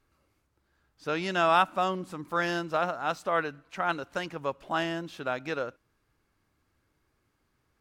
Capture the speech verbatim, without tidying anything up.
So, you know, I phoned some friends. I, I started trying to think of a plan. Should I get a